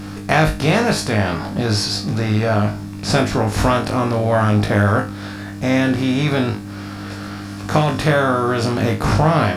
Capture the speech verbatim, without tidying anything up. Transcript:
Afghanistan is the uh, central front on the war on terror, and he even called terrorism a crime.